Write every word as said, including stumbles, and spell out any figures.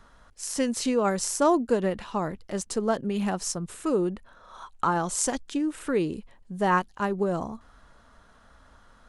Since you are so good at heart as to let me have some food, I'll set you free, that I will."